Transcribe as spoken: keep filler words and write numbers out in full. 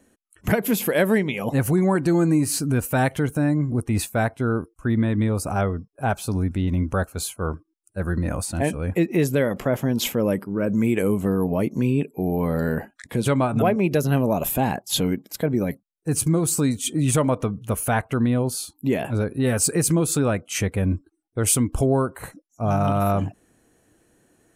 Breakfast for every meal. If we weren't doing these the Factor thing with these Factor pre-made meals, I would absolutely be eating breakfast for every meal, essentially. And is there a preference for like red meat over white meat, or because white meat doesn't have a lot of fat, so it's got to be like it's mostly you're talking about the the Factor meals. Yeah, it, yeah, it's it's mostly like chicken. There's some pork. Uh,